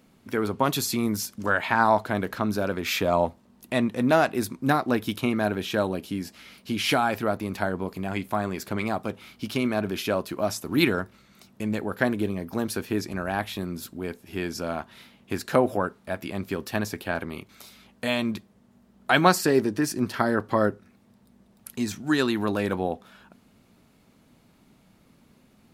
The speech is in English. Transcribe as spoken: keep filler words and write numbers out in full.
there was a bunch of scenes where Hal kind of comes out of his shell. And and not is not like he came out of his shell like he's he's shy throughout the entire book and now he finally is coming out. But he came out of his shell to us, the reader, in that we're kind of getting a glimpse of his interactions with his uh, his cohort at the Enfield Tennis Academy. And I must say that this entire part is really relatable.